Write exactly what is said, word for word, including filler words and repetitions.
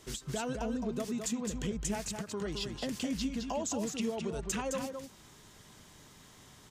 Valid only with W two and a paid tax preparation. M K G can also hook you up with a title,